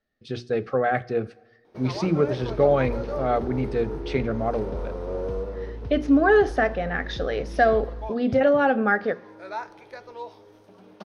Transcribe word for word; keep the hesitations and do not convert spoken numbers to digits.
just a proactive, we see where this is going, uh, we need to change our model a little bit? It's more the second, actually. So we did a lot of market